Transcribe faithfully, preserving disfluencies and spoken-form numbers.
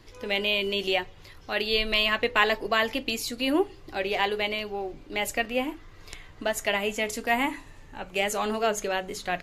तो मैंने नहीं लिया। और ये मैं यहाँ पे पालक उबाल के पीस चुकी हूँ और ये आलू मैंने वो मैश कर दिया है। बस कढ़ाई चढ़ चुका है, अब गैस ऑन होगा उसके बाद स्टार्ट